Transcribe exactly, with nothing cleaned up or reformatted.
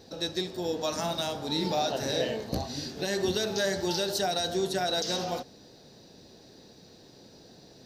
दिल को बढ़ाना बुरी बात है, रह गुजर रह गुजर चारा जो चारा कर